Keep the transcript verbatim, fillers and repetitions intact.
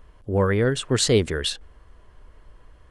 Warriors were saviors.